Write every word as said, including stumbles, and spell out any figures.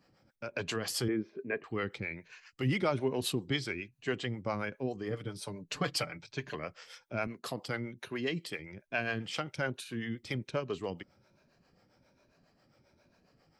addresses, networking. But you guys were also busy, judging by all the evidence on Twitter in particular, um, content creating. And shout out to Tim Turbo's role.